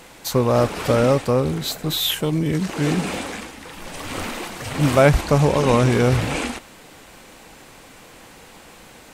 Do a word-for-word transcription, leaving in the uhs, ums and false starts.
so weiter, ja, da ist das schon irgendwie ein leichter Horror hier.